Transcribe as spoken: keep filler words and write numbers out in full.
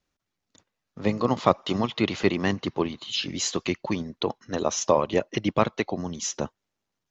Vengono fatti molti riferimenti politici visto che Quinto, nella storia, è di parte comunista.